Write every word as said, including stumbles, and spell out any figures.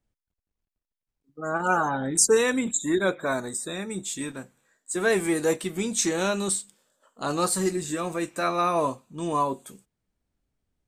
Ah, isso aí é mentira, cara. Isso aí é mentira. Você vai ver, daqui vinte anos, a nossa religião vai estar lá, ó, no alto.